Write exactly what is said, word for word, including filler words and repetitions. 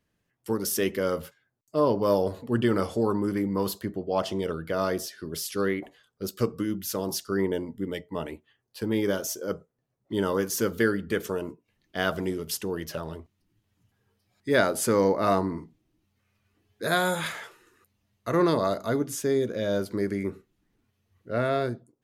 for the sake of, oh, well, we're doing a horror movie. Most people watching it are guys who are straight. Let's put boobs on screen and we make money. To me, that's a, you know, it's a very different avenue of storytelling. Yeah. So, um, uh, I don't know. I, I would say it as maybe, uh,